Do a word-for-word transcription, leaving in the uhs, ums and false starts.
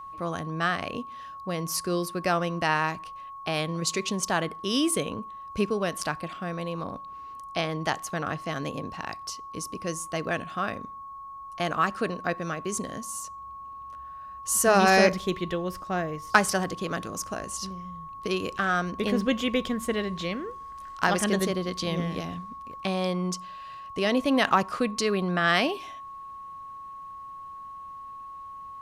April and May, when schools were going back and restrictions started easing, people weren't stuck at home anymore. And that's when I found the impact, is because they weren't at home and I couldn't open my business. So you still had to keep your doors closed. I still had to keep my doors closed. Yeah. Be, um, because in, would you be considered a gym? I like was considered the, a gym, yeah. yeah. And the only thing that I could do in May